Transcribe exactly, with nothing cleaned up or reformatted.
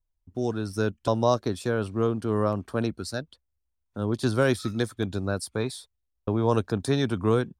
report is that our market share has grown to around twenty percent, uh, which is very significant in that space. We want to continue to grow it.